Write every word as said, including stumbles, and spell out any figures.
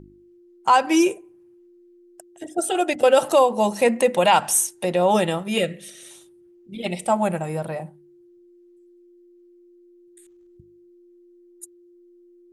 A mí, yo solo me conozco con gente por apps, pero bueno, bien. Bien, está bueno la vida real.